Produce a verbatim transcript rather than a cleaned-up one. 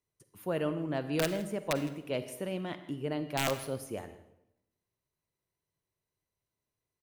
fueron una violencia política extrema y gran caos social.